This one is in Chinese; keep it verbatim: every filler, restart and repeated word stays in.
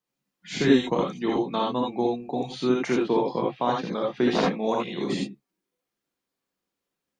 是一款由南梦宫公司制作和发行的飞行模拟游戏。